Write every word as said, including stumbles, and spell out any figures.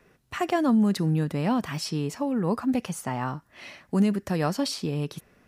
파견 업무 종료되어 다시 서울로 컴백했어요. 오늘부터 여섯 시에 기...